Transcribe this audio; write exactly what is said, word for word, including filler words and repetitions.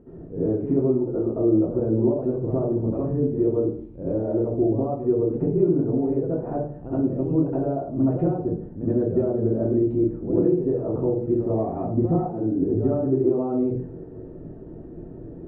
في ظل الوضع الاقتصادي المترهل، في ظل العقوبات، في ظل كثير من الامور هي تبحث عن الحصول على مكاسب من الجانب الامريكي وليس الخوض في صراع. دفاع الجانب الايراني